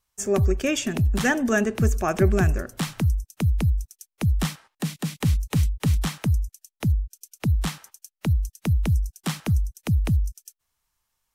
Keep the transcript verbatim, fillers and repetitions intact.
application, then blend it with Padre Blender.